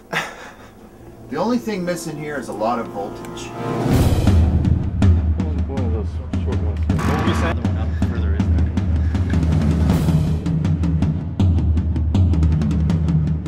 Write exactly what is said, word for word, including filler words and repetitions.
The only thing missing here is a lot of voltage. One of those short ones. What were you saying? The one up further, isn't